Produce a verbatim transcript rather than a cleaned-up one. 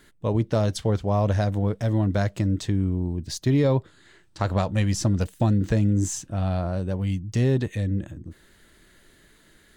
but we thought it's worthwhile to have everyone back into the studio, talk about maybe some of the fun things uh, that we did and